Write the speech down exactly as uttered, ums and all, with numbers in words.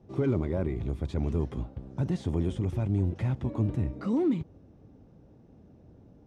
Quello magari lo facciamo dopo. Adesso voglio solo farmi un capo con te. Come?